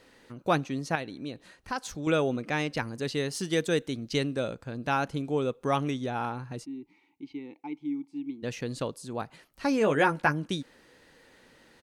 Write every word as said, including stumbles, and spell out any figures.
冠军赛里面，他除了我们刚才讲的这些世界最顶尖的，可能大家听过的 Brownlee 啊，还是一些 I T U 知名的选手之外，他也有让当地